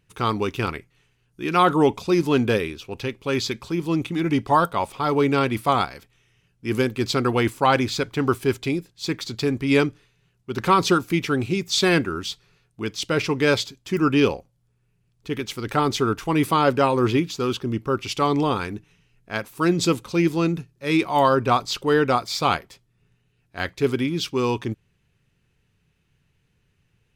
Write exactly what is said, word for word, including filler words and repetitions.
of Conway County. The inaugural Cleveland Days will take place at Cleveland Community Park off Highway ninety-five. The event gets underway Friday, September fifteenth, six to ten p.m., with a concert featuring Heath Sanders with special guest Tudor Dill. Tickets for the concert are twenty-five dollars each. Those can be purchased online at friends of cleveland a r dot square dot site. Activities will continue.